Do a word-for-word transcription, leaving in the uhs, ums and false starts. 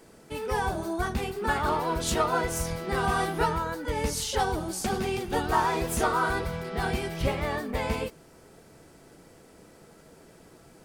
I make my own choice. Now I run this show, so leave the lights on. Now you can make